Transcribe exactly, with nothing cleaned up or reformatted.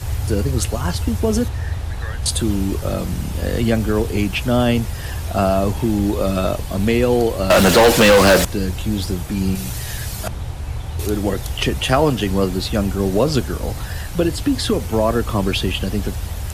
I think it was last week, was it? To um, a young girl, age nine, uh, who uh, a male, uh, an adult male, had uh, accused of being uh, or ch challenging whether this young girl was a girl. But it speaks to a broader conversation, I think, that